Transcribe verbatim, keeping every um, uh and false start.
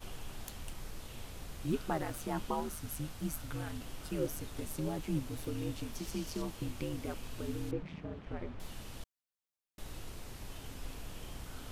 Ìyípadà sí apá òsì sí East Grand kí o sì tẹ̀síwájú ibùsọ̀ méjì títí tí ó fi dé ìdàpọ̀ pẹ̀lú Lakeshore Drive.